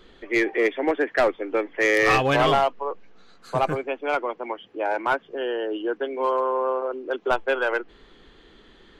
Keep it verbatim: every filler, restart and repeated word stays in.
Es decir, eh, somos scouts, entonces ah, bueno. toda, la, toda la provincia de Sevilla la conocemos. Y además eh, yo tengo el placer de haber